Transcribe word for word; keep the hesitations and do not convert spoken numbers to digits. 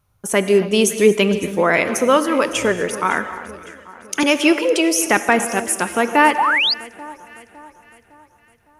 I do these three things before it. And so those are what triggers are. And if you can do step-by-step stuff like that,